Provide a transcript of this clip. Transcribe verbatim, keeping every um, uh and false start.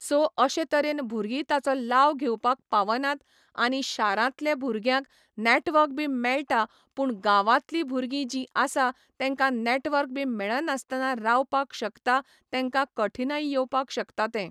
so अशे तरेन भुरगीं ताचो लाव घेवपाक पावनात आनी शारांतले भुरग्यांक नेटवर्क बी मेळटा पूण गांवांतली भुरगीं जीं आसा तेंकां नेटवर्क बी मेळनासतना रावपाक शकता तेंकां कठिनाई येवपाक शकता तें